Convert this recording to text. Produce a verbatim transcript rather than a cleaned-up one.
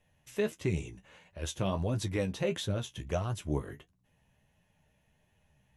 fifteen, as Tom once again takes us to God's Word.